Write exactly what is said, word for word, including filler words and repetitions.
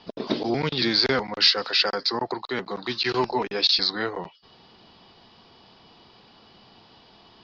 uwungirije umushakashatsi wo ku rwego rw igihugu yashyizweho